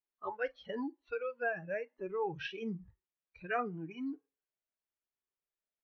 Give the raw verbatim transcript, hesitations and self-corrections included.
Han var kjent for å være et råskinn, krangling